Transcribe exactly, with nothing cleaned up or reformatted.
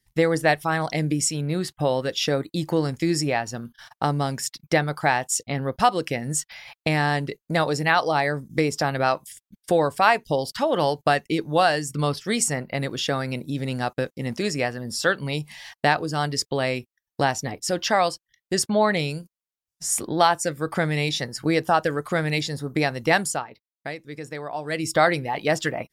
There was that final N B C News poll that showed equal enthusiasm amongst Democrats and Republicans. And now it was an outlier based on about four or five polls total, but it was the most recent, and it was showing an evening up in enthusiasm. And certainly that was on display last night. So, Charles, this morning, lots of recriminations. We had thought the recriminations would be on the Dem side, right? Because they were already starting that yesterday.